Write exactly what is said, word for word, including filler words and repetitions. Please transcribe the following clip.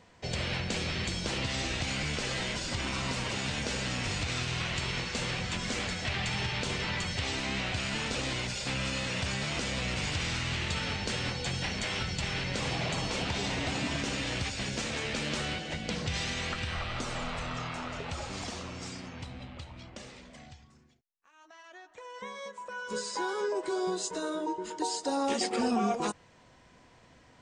The sun goes down, the stars come out.